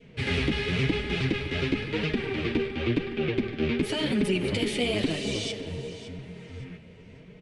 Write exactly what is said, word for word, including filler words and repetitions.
Fahren Sie mit der Fähre.